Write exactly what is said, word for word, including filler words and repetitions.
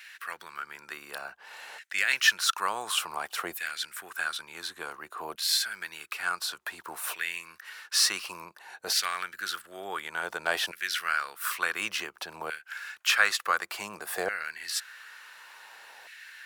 problem. I mean, the uh, the ancient scrolls from like three thousand, four thousand years ago record so many accounts of people fleeing, seeking asylum because of war. You know, the nation of Israel fled Egypt and were chased by the king, the Pharaoh, and his